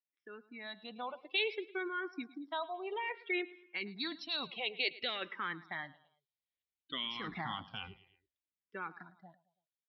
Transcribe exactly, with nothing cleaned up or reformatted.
So if you get notifications from us, you can tell when we live stream, and you too can get dog content. Dog content. Dog content.